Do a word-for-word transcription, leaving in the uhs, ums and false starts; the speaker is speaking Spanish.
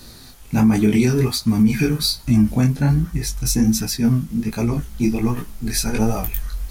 La mayoría de los mamíferos encuentran esta sensación de calor y dolor desagradable.